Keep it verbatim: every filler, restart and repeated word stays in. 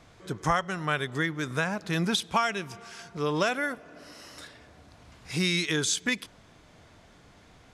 The department might agree with that. In this part of the letter, he is speaking